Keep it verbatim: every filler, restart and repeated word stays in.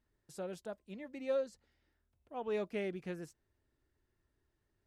this other stuff in your videos, probably okay because it's